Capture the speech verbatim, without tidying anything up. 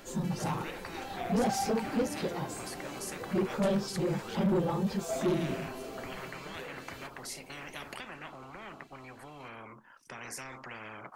Samsara, you are so close to us. We praise you and we long to see you. Et après, maintenant, on monte au niveau, euh, par exemple,